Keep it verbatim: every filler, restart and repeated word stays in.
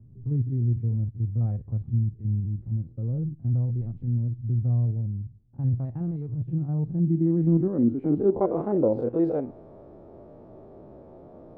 Please do leave your most desired questions in the comments below, and I'll be answering your most bizarre ones. And if I animate your question, I will send you the original drawings, which I'm still quite behind on, so please don't